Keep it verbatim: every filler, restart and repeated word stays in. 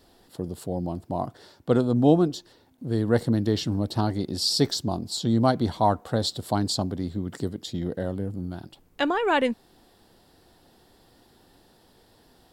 for the four-month mark. But at the moment, the recommendation from ATAGI is six months, so you might be hard-pressed to find somebody who would give it to you earlier than that. Am I right in